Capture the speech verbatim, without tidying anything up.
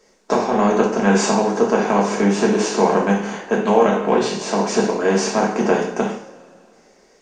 Tahan aidata neil saavutada head füüsilist vormi, et noored poisid saaksid oma eesmärki täita.